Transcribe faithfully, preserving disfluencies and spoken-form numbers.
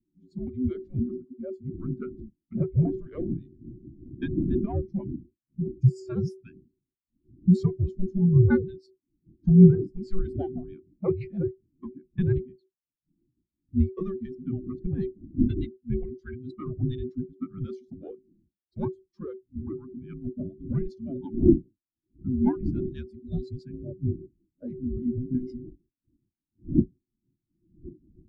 So he actually has the capacity for intent. But have to master reality. And, and Donald Trump just says things. He suffers from tremendous, tremendously serious phophobia. How do you edit? Okay, in any case. The other case the Democrats can make is that they, they would have treated this better or they didn't treat this better, and that's just the law. So let's track the river from the end of the fall, the greatest of all of them. We've already said that Nancy Pelosi is saying, well, I didn't know what you think.